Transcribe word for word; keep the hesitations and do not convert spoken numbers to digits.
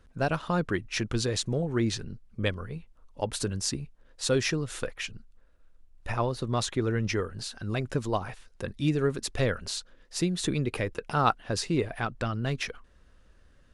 that a hybrid should possess more reason, memory, obstinacy, social affection, powers of muscular endurance, and length of life than either of its parents seems to indicate that art has here outdone nature.